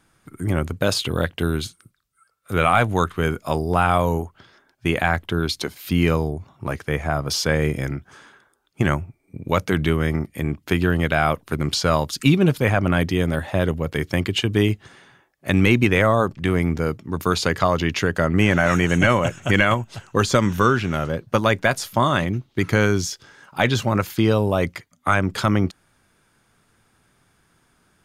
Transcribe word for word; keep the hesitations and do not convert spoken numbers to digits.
you know, the best directors that I've worked with allow the actors to feel like they have a say in, you know, what they're doing and figuring it out for themselves, even if they have an idea in their head of what they think it should be. And maybe they are doing the reverse psychology trick on me and I don't even know it, you know, or some version of it. But like, that's fine because I just want to feel like I'm coming to